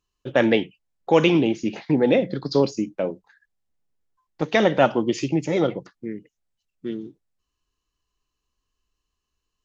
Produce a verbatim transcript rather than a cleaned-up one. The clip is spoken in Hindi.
नहीं, कोडिंग नहीं सीखनी मैंने, फिर कुछ और सीखता हूँ। तो क्या लगता है आपको कि सीखनी चाहिए मेरे को? हम्म। हम्म।